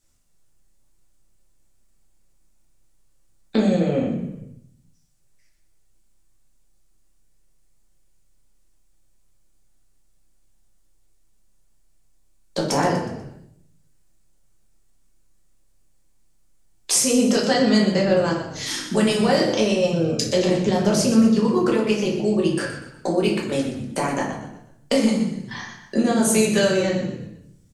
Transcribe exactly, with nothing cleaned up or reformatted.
Mm, total. Sí, totalmente, es verdad. Bueno, igual eh, El Resplandor, si no me equivoco, creo que es de Kubrick. Kubrick me encanta. No, sí, todo bien.